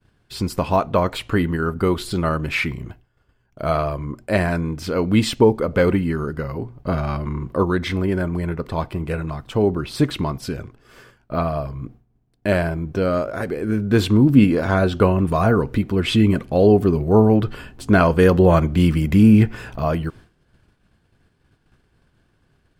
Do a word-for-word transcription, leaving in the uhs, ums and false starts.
since the Hot Docs premiere of Ghosts in Our Machine. Um, and uh, we spoke about a year ago, um, originally, and then we ended up talking again in October, six months in. Um, and uh, I, this movie has gone viral. People are seeing it all over the world. It's now available on D V D. Uh, you're